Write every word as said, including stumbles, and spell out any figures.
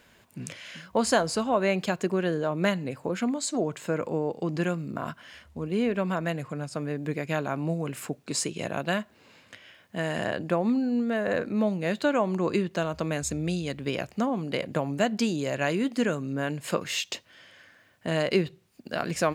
Mm. Och sen så har vi en kategori av människor som har svårt för att, att drömma. Och det är ju de här människorna som vi brukar kalla målfokuserade. De, många av dem då, utan att de ens är medvetna om det, de värderar ju drömmen först. Ut, liksom,